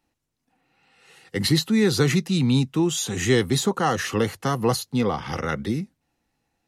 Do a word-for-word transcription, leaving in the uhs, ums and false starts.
Existuje zažitý mýtus, že vysoká šlechta vlastnila hrady,